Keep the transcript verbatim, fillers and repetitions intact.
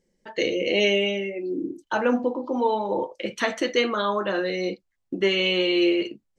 Eh, habla un poco como está este tema ahora de, de